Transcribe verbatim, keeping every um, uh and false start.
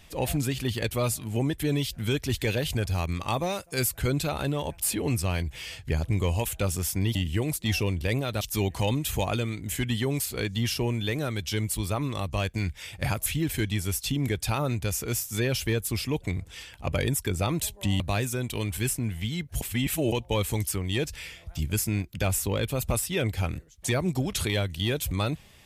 Offensichtlich etwas, womit wir nicht wirklich gerechnet haben, aber es könnte eine Option sein. Wir hatten gehofft, dass es nicht die Jungs, die schon länger da so kommt, vor allem für die Jungs, die schon länger mit Jim zusammenarbeiten. Er hat viel für dieses Team getan, das ist sehr schwer zu schlucken. Aber insgesamt, die dabei sind und wissen, wie Profi-Football funktioniert, die wissen, dass so etwas passieren kann. Sie haben gut reagiert, man